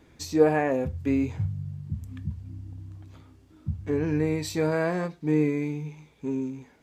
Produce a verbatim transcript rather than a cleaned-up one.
You're happy. At least you're happy.